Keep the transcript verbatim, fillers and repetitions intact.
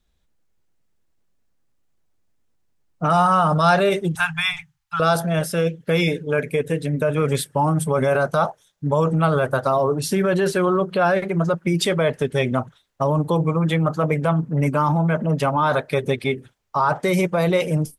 हाँ, हमारे इधर भी क्लास में ऐसे कई लड़के थे जिनका जो रिस्पांस वगैरह था बहुत नल रहता था, और इसी वजह से वो लोग क्या है कि मतलब पीछे बैठते थे एकदम। अब उनको गुरु जी मतलब एकदम निगाहों में अपने जमा रखे थे कि आते ही पहले इन